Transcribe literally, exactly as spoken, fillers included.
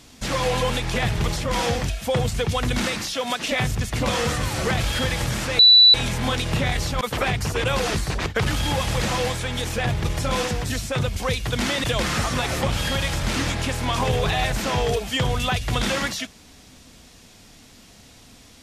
Troll on the cat patrol. Foes that want to make sure my cask is closed. Rap critics say money, cash, over facts of those. If you grew up with holes in your zap of toes, you celebrate the minute though. I'm like, fuck critics, you can kiss my whole asshole. If you don't like my lyrics, you